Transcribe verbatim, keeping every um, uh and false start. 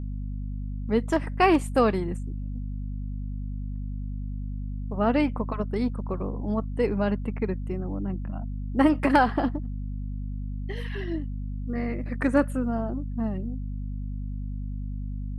めっちゃ深いストーリーですね。悪い心といい心を持って生まれてくるっていうのもなんか、なんかね、複雑な、はい。